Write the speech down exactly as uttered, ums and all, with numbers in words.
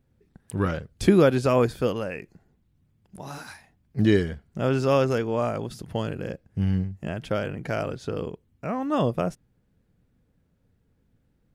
Right. Two, I just always felt like, why? Yeah. I was just always like, why? What's the point of that? Mm-hmm. And I tried it in college, so I don't know if I